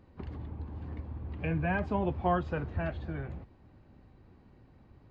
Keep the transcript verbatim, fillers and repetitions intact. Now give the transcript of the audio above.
And that's all the parts that attach to the